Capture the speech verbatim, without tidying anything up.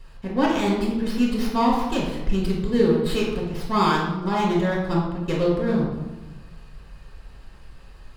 At one end he perceived a small skiff, painted blue and shaped like a swan, lying under a clump of yellow broom.